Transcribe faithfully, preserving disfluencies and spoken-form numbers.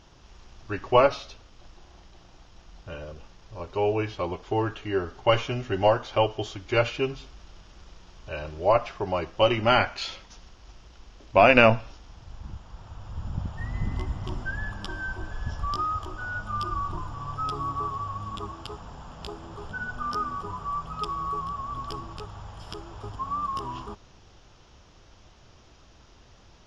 request. And like always, I look forward to your questions, remarks, helpful suggestions, and watch for my buddy Max. Bye now.